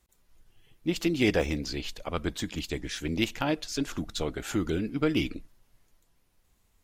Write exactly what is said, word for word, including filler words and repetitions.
Nicht in jeder Hinsicht, aber bezüglich der Geschwindigkeit sind Flugzeuge Vögeln überlegen.